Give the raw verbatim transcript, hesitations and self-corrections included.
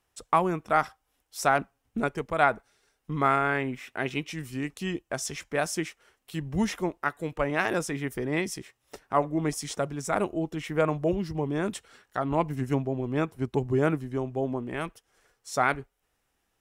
ao entrar, sabe, na temporada. Mas a gente vê que essas peças que buscam acompanhar essas referências, algumas se estabilizaram, outras tiveram bons momentos. Kenobi viveu um bom momento, Vitor Bueno viveu um bom momento, sabe?